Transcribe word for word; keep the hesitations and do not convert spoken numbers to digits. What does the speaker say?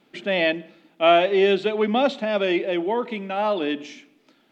understand uh, is that we must have a, a working knowledge